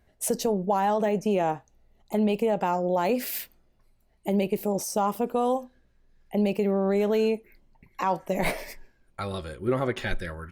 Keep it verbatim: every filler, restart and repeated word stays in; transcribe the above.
such a wild idea and make it about life and make it philosophical and make it really out there. I love it. We don't have a cat there. We're